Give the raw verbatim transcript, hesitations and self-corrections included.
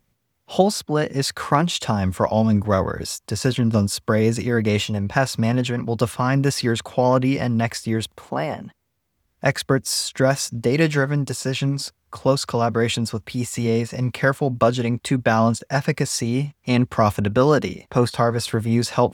Whole split is crunch time for almond growers. Decisions on sprays, irrigation, and pest management will define this year's quality and next year's plan. Experts stress data-driven decisions, close collaborations with P C As, and careful budgeting to balance efficacy and profitability. Post-harvest reviews help